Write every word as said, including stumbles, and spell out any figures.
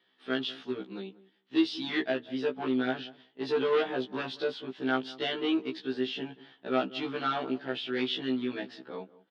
French fluently. This year at Visa pour l'Image, Isadora has blessed us with an outstanding exposition about juvenile incarceration in New Mexico.